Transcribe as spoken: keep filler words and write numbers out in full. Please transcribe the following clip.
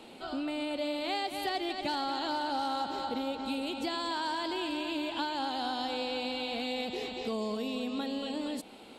मेरे सरकार की जाली आए कोई मन